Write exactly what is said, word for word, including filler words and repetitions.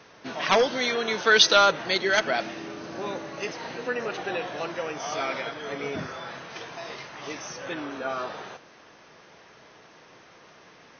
How old were you when you first uh, made your rap rap? Well, it's pretty much been an ongoing saga. I mean, it's been... Uh,